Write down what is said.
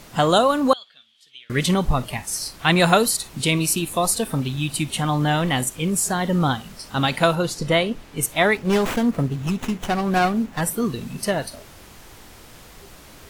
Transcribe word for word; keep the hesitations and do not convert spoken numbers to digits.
Hello and welcome to the Original Podcast. I'm your host, Jamie C. Foster from the YouTube channel known as Inside a Mind. And my co-host today is Eric Nielsen from the YouTube channel known as The Looney Turtle.